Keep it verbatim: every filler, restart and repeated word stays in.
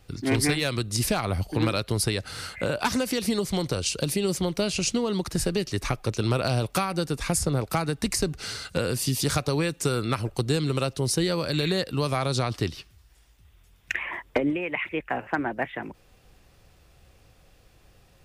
التونسيه بالدفاع على حقوق المراه التونسيه. احنا في ألفين وثمانية عشر ألفين وثمانية عشر شنو المكتسبات اللي تحققت للمراه؟ هل قاعده تتحسن؟ هل قاعده تكسب في في خطوات نحو القدام للمراه التونسيه والا لا الوضع راجع التالي؟ لا الحقيقه فما برشا